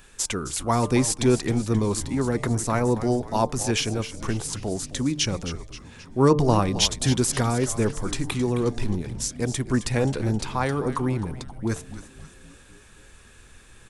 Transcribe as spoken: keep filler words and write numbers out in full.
while they stood in the most irreconcilable opposition of principles to each other, were obliged to disguise their particular opinions and to pretend an entire agreement with